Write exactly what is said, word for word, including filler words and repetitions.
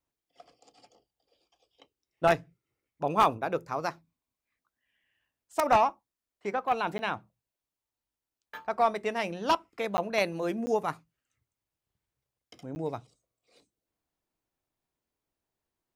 Đây, bóng hỏng đã được tháo ra. Sau đó thì các con làm thế nào? Các con mới tiến hành lắp cái bóng đèn mới mua vào. Mới mua vào.